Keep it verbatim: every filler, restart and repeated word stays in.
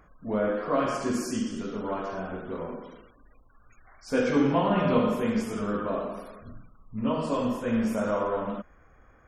where Christ is seated at the right hand of God. Set your mind on things that are above, not on things that are on